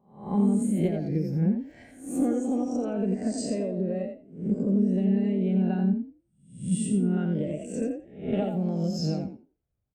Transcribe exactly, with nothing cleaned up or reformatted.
alması gerekiyor. Sonra son haftalarda birkaç şey oldu ve bu konu üzerine yeniden düşünmem gerekti. Birazdan anlatacağım.